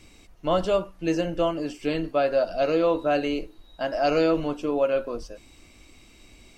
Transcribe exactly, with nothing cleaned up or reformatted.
Much of Pleasanton is drained by the Arroyo Valley and Arroyo Mocho watercourses.